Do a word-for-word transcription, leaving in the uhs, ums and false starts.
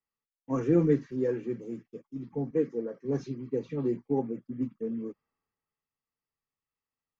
En géométrie algébrique, il complète la classification des courbes cubiques de Newton.